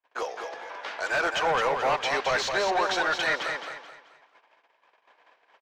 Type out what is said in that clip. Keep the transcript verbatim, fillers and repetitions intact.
An editorial brought to you by Snailworks Entertainment.